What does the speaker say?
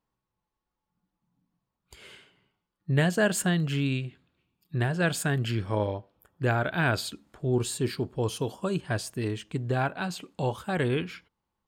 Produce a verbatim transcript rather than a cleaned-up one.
نظرسنجی نظرسنجی ها در اصل پرسش و پاسخ هایی هستش که در اصل آخرش